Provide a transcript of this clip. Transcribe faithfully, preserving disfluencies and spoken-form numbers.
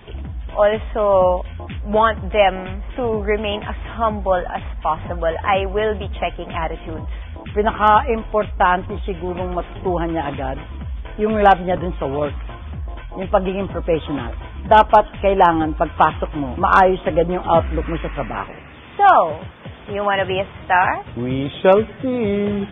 also want them to remain as humble as possible. I will be checking attitudes. Pinaka-importante sigurong matutuhan niya agad yung love niya dun sa work, yung pagiging professional. Dapat kailangan pagpasok mo, maayos agad yung outlook mo sa trabaho. So, you want to be a star? We shall see.